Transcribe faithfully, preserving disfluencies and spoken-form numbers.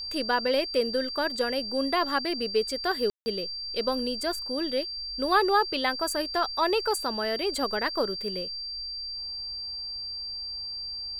ଥିବାବେଳେ ତେନ୍ଦୁଲକର ଜଣେ ଗୁଣ୍ଡା ଭାବେ ବିବେଚିତ ହେଉଥିଲେ ଏବଂ ନିଜ ସ୍କୁଲରେ ନୂଆ ନୂଆ ପିଲାଙ୍କ ସହିତ ଅନେକ ସମୟରେ ଝଗଡ଼ା କରୁଥିଲେ ।